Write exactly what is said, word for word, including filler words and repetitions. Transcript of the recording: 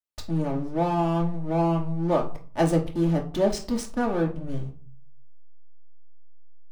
me a long, long look, as if he had just discovered me.